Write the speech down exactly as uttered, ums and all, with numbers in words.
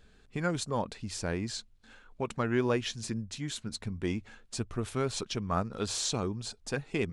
He knows not, he says, what my relation's inducements can be to prefer such a man as Soames to him.